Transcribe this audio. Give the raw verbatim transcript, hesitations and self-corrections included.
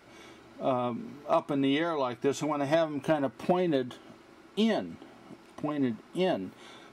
um, up in the air like this. I want to have them kind of pointed in, pointed in.